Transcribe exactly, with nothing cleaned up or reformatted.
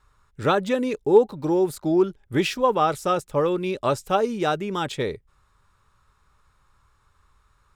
રાજ્યની okay grove school વિશ્વ વારસા સ્થળોની અસ્થાયી યાદીમાં છે.